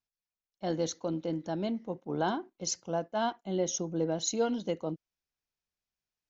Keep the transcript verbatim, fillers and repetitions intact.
El descontentament popular esclatà en les sublevacions de contractants.